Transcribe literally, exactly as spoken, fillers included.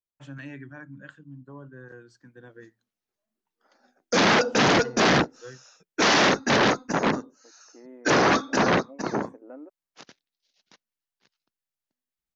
عشان ايه اجيبها لك من الاخر من دول الاسكندنافيه. ازاي؟ اوكي، ممكن فنلندا.